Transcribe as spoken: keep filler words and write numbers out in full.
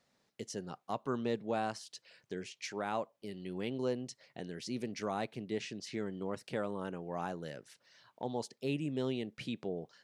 It's in the upper Midwest. There's drought in New England, and there's even dry conditions here in North Carolina where I live. Almost eighty million people